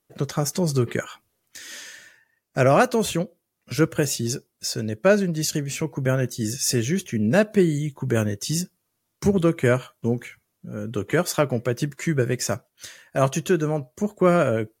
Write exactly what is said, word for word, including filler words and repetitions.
notre instance Docker. Alors attention, je précise, ce n'est pas une distribution Kubernetes, c'est juste une A P I Kubernetes pour Docker. Donc euh, Docker sera compatible Kube avec ça. Alors tu te demandes pourquoi euh,